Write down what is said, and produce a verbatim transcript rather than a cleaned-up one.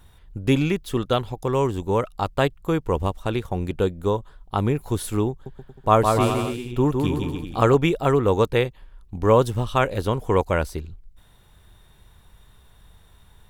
দিল্লীত চুলতানসকলৰ যুগৰ আটাইতকৈ প্ৰভাৱশালী সংগীতজ্ঞ আমীৰ খুশ্ৰু পাৰ্চী, তুৰ্কী, আৰবী আৰু লগতে ব্ৰজ ভাষাৰ এজন সুৰকাৰ আছিল।